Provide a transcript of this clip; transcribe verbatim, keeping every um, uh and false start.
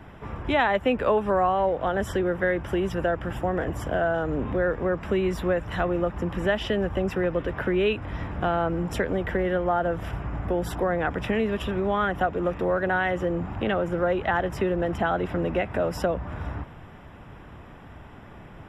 Yeah, I think overall, honestly, we're very pleased with our performance. Um, we're, we're pleased with how we looked in possession, the things we were able to create. Um, certainly created a lot of goal-scoring opportunities, which is what we want. I thought we looked organized, and you know, it was the right attitude and mentality from the get-go. So